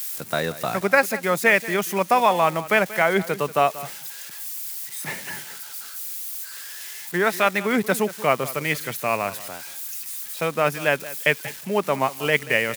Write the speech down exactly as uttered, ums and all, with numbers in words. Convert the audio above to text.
tai jotain. No kun tässäkin on se, että jos sulla tavallaan on pelkkää yhtä tota... jos saat niinku yhtä sukkaa tuosta niskasta alaspäin. Sanotaan silleen, että et muutama leg day, jos